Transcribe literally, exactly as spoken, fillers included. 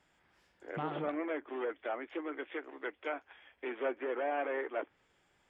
Eh, ma... non è crudeltà, mi sembra che sia crudeltà esagerare la